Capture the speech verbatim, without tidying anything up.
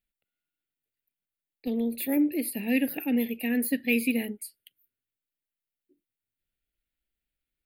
Donald Trump is de huidige Amerikaanse president.